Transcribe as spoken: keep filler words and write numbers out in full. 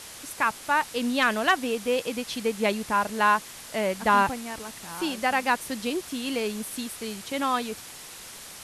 scappa e Miano la vede e decide di aiutarla, eh, da, accompagnarla a casa. Sì, da ragazzo gentile, insiste, dice no, io